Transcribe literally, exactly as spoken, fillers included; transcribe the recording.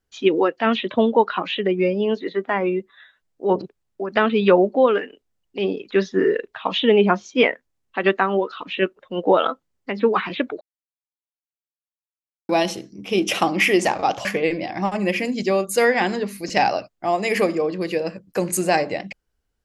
起我当时通过考试的原因，只是在于我我当时游过了那就是考试的那条线，他就当我考试通过了，但是我还是不会。没关系，你可以尝试一下吧，投水里面，然后你的身体就自然而然的就浮起来了，然后那个时候游就会觉得更自在一点。